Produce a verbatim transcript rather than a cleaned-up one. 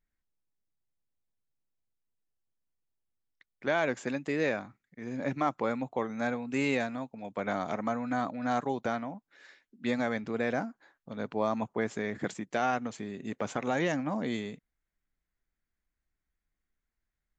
Claro, excelente idea. Es es más, podemos coordinar un día, ¿no? Como para armar una, una ruta, ¿no? Bien aventurera, donde podamos, pues, ejercitarnos y, y pasarla bien, ¿no? Y